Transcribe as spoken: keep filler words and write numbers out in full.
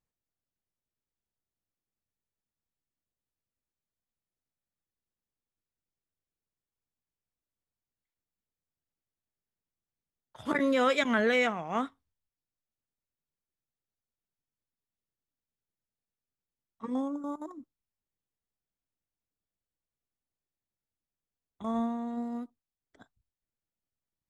คนเยอะอย่างนั้นเลยเหรออ๋ออ๋อ